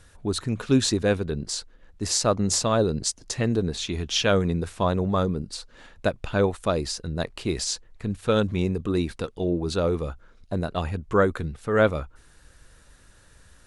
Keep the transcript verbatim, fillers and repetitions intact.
was conclusive evidence. This sudden silence, the tenderness she had shown in the final moments, that pale face and that kiss, confirmed me in the belief that all was over, and that I had broken forever.